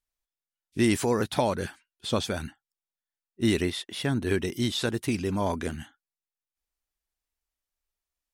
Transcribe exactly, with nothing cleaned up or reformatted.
Vi får ta det, sa Sven. Iris kände hur det isade till i magen.